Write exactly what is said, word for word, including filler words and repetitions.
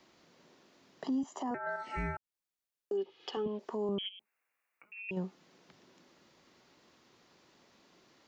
Please tell me to Tangpo.